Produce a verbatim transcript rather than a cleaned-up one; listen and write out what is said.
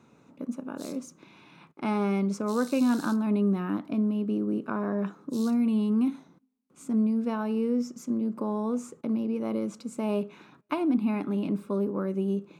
of others. And so we're working on unlearning that, and maybe we are learning some new values, some new goals, and maybe that is to say, I am inherently and fully worthy